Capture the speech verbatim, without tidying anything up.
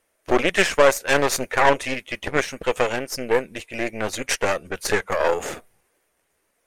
Politisch weist Anderson County die typischen Präferenzen ländlich gelegener Südstaatenbezirke auf.